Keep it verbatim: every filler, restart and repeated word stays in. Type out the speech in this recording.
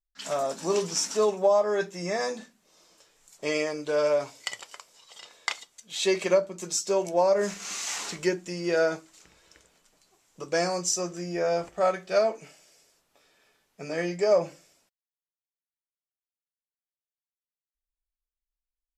A uh, little distilled water at the end, and uh, shake it up with the distilled water to get the uh, the balance of the uh, product out. And there you go.